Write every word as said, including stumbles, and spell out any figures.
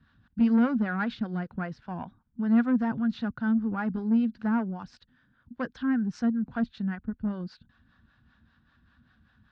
Below there I shall likewise fall, whenever that one shall come who I believed thou wast, what time the sudden question I proposed.